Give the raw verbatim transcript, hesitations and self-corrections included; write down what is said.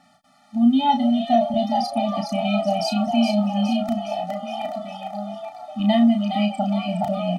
ބުނިޔާދު ވީތާ ކުރިދުވަސްކޮޅެއްގެ ސެރޭގައި ސޫފީއެއް ހިންދީ ދުނިޔެ އަދަބިއްޔަތުގެ އިލްމު އިނާމެއް ލިބޭކަމުގެ ހަރުން